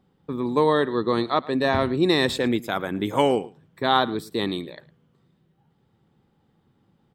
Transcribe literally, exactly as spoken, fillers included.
of the Lord were going up and down. And behold, God was standing there.